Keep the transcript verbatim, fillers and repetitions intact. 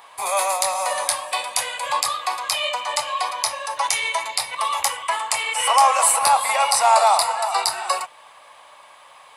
صلاة والسلام في أمزارة.